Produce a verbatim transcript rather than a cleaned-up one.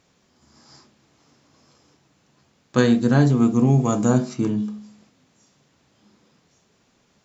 поиграть в игру вода фильм